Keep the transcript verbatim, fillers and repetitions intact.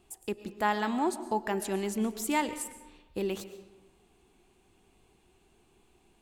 epitálamos o canciones nupciales. Elegimos